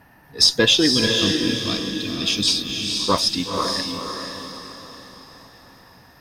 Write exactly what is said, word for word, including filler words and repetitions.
Especially when accompanied by a delicious, crusty bread.